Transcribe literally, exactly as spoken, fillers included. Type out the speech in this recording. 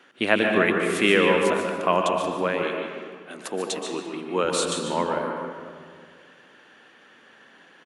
He had a great fear of that part of the way, and thought it would be worse tomorrow.